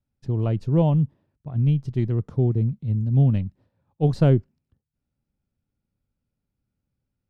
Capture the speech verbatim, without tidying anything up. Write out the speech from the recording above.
till later on, but I need to do the recording in the morning. Also,